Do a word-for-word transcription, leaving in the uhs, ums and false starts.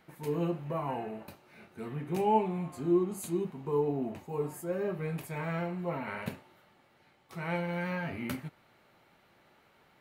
football. Cause we going to the Super Bowl for the seventh time round. Cry.